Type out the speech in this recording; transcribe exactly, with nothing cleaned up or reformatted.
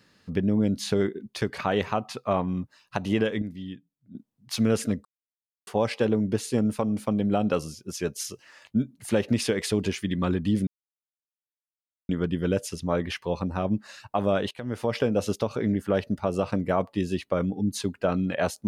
Bindungen zur Türkei hat, ähm, hat jeder irgendwie zumindest eine Vorstellung ein bisschen von, von dem Land. Also es ist jetzt n- vielleicht nicht so exotisch wie die Malediven, über die wir letztes Mal gesprochen haben. Aber ich kann mir vorstellen, dass es doch irgendwie vielleicht ein paar Sachen gab, die sich beim Umzug dann erstmal